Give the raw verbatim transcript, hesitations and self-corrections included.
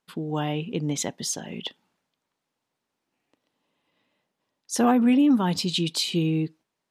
way in this episode. So I really invited you to